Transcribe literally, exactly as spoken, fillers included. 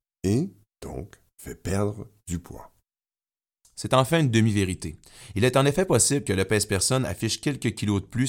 et donc fait perdre du poids. C'est enfin une demi-vérité. Il est en effet possible que l'obèse personne affiche quelques kilos de plus